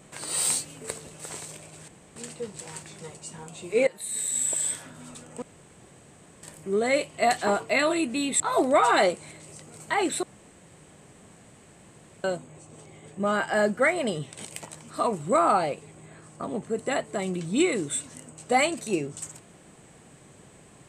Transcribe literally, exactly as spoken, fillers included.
It's late, uh, L E D. Oh right. Hey, so uh, my uh, granny. All right. I'm gonna put that thing to use. Thank you.